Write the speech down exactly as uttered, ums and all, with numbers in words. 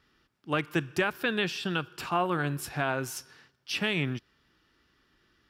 Like the definition of tolerance has changed.